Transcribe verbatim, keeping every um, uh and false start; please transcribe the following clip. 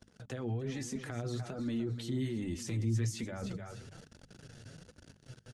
Até hoje esse caso está meio que sendo investigado.